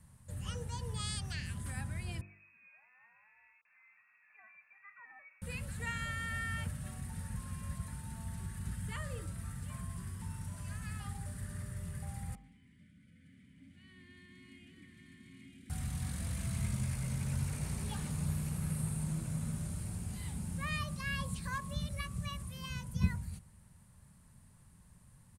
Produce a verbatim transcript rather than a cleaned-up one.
And banana. Strawberry and cream truck. Sally.